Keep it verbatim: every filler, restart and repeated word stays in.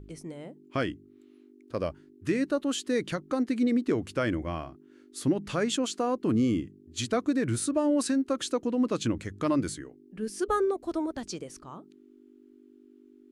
ですね。はい。ただデータとして客観的に見ておきたいのが、その対処した後に自宅で留守番を選択した子どもたちの結果なんですよ。留守番の子どもたちですか？